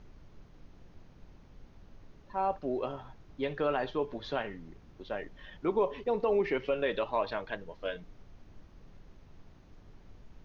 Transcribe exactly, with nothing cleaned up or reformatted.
它不呃，严格来说不算鱼，不算鱼。如果用动物学分类的话，我想想看怎么分。